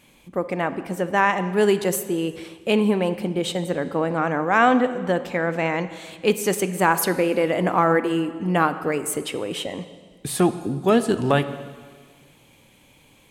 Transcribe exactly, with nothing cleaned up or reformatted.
broken out because of that, and really just the inhumane conditions that are going on around the caravan. It's just exacerbated an already not great situation. So what is it like